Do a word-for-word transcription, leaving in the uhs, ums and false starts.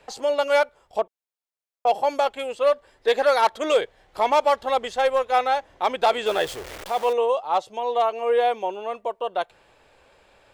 আজমল ডাঙৰীয়াক অসমবাসীৰ ওচৰত তেখেতক আঁঠুলৈ ক্ষমা প্ৰাৰ্থনা বিচাৰিবৰ কাৰণে আমি দাবী জনাইছোঁ। কথা বলো আজমল ডাঙৰীয়াই মনোনয়ন পত্ৰ দাখিল